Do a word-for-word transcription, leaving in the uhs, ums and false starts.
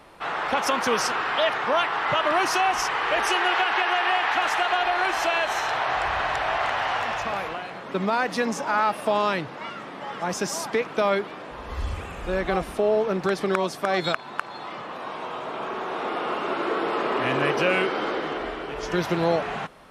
Cuts onto his left, right, Barbarouses, it's in the back of the net, Costa Barbarouses! The margins are fine. I suspect, though, they're going to fall in Brisbane Roar's favour. And they do. It's Brisbane Roar.